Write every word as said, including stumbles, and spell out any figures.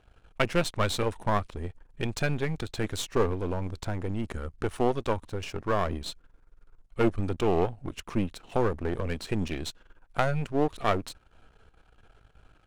I dressed myself quietly, intending to take a stroll along the Tanganyika before the doctor should rise, opened the door, which creaked horribly on its hinges, and walked out